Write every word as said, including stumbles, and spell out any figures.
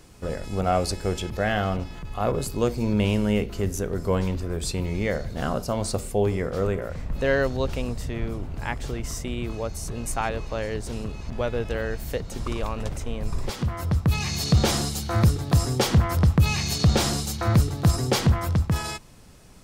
When I was a coach at Brown, I was looking mainly at kids that were going into their senior year. Now it's almost a full year earlier. They're looking to actually see what's inside of players and whether they're fit to be on the team.